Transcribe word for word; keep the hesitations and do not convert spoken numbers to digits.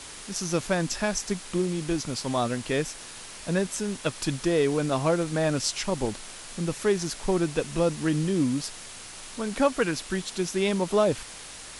This is a fantastic, gloomy business, O modern case, an incident of today when the heart of man is troubled, when the phrase is quoted that blood renews, when comfort is preached as the aim of life.